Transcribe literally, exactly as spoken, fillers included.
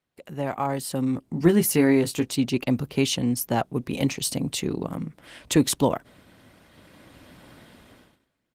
there are some really serious strategic implications that would be interesting to um, to explore.